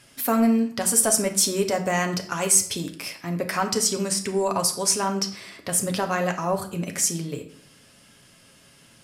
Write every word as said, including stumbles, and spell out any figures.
Fangen, das ist das Metier der Band Ice Peak, ein bekanntes junges Duo aus Russland, das mittlerweile auch im Exil lebt.